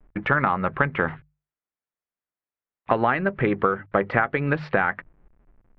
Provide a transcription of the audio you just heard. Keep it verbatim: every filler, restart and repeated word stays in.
to turn on the printer. Align the paper by tapping the stack